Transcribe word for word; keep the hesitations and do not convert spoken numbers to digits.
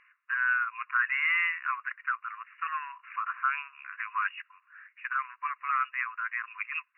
da mutane او د کتاب د لوستلو فرهنګ رواج کړو چې دا موبایل پلان دی او دا ډېر مهم